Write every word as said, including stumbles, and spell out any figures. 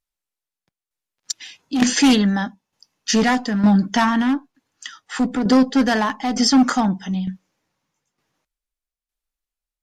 Il film, girato in Montana, fu prodotto dalla Edison Company.